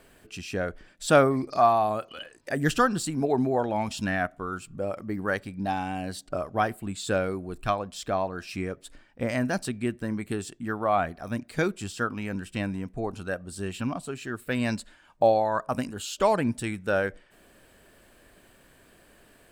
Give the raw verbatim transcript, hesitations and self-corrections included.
show. So uh, you're starting to see more and more long snappers be recognized, uh, rightfully so, with college scholarships. And that's a good thing because you're right. I think coaches certainly understand the importance of that position. I'm not so sure fans are. I think they're starting to, though.